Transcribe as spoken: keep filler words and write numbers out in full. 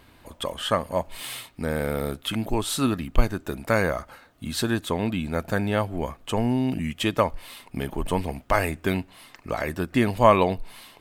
早上哦，那经过四个礼拜的等待啊，以色列总理纳坦尼亚胡啊，终于接到美国总统拜登来的电话喽。